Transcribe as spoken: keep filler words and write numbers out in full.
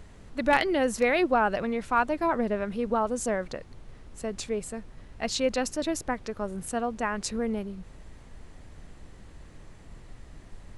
"The Breton knows very well that when your father got rid of him he well deserved it," said Teresa, as she adjusted her spectacles and settled down to her knitting.